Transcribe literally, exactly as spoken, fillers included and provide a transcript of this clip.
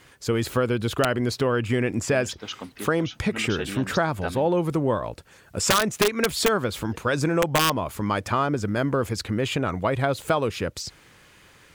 So he's further describing the storage unit and says, framed pictures from travels all over the world, a signed statement of service from President Obama from my time as a member of his Commission on White House Fellowships,